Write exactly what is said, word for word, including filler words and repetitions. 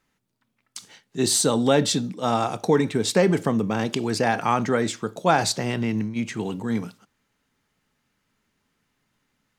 This alleged, uh, according to a statement from the bank, it was at Andre's request and in mutual agreement.